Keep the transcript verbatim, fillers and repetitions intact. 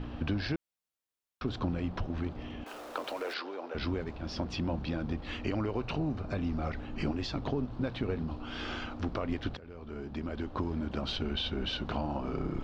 de jeu, chose qu'on a éprouvée. Quand on l'a joué, on l'a joué avec un sentiment bien dé... et on le retrouve à l'image et on est synchrone naturellement. Vous parliez tout à l'heure d'Emma de Caunes dans ce, ce, ce grand euh,